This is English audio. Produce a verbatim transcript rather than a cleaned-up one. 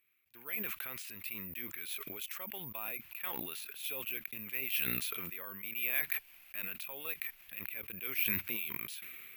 The reign of Constantine Dukas was troubled by countless Seljuk invasions of the Armeniac, Anatolic, and Cappadocian themes.